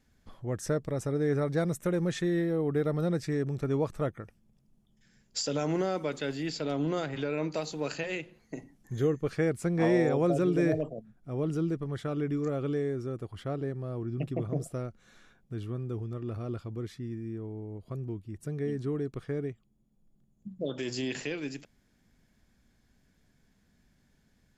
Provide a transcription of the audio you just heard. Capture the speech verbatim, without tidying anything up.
واتس اپ را سره د اظهار جان ستړي مشي او ډیره مننه چې موږ ته د وخت راکړ. سلامونه بچاجي، سلامونه هلرم، تاسو بخیر؟ جوړ په خیر، څنګه یې؟ اول ځل دی اول ځل دی په مشال ډیو راغله، زه ته خوشاله یم، اوریدونکو به هم ستا د ژوند د هنر له حاله خبر شي او خوند بو کی. څنګه یې؟ جوړې په خیر؟ او دی جی خیر دی جی.